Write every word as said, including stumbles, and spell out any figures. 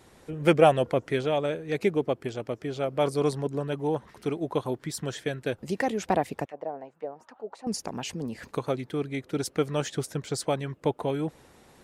Wybrano papieża, ale jakiego papieża? Papieża bardzo rozmodlonego, który ukochał Pismo Święte. Wikariusz parafii katedralnej w Białymstoku, ksiądz Tomasz Mnich. Kocha liturgię, który z pewnością z tym przesłaniem pokoju